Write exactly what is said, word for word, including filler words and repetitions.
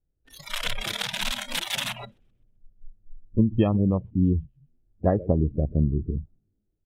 Und hier haben wir noch die Geisterlichterkanäle.